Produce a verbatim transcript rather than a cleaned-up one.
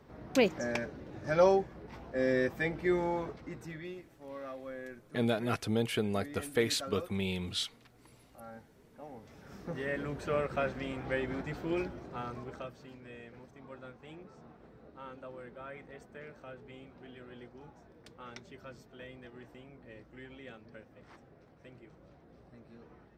Great. Uh, hello. Uh, thank you, E T V, for our... And that not to mention, like, the Facebook memes. Uh, come on. Yeah, Luxor has been very beautiful, and we have seen the most important things. And our guide, Esther, has been really, really good, and she has explained everything uh, clearly and perfect. Thank you. Thank you.